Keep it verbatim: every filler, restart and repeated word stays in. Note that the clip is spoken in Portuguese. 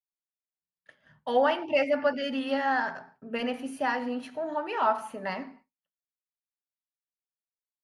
Ou a empresa poderia beneficiar a gente com home office, né?